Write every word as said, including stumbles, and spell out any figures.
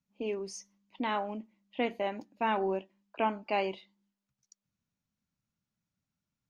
Huws, pnawn, rhythm, fawr, grongaer.